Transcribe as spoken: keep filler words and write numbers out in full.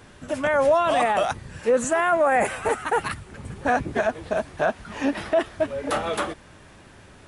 The marijuana at? It's that way.